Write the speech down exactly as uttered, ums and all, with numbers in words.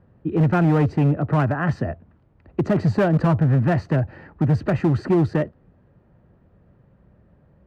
in evaluating a private asset. It takes a certain type of investor with a special skill set